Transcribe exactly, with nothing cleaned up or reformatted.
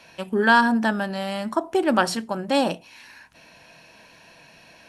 골라야 한다면은 커피를 마실 건데,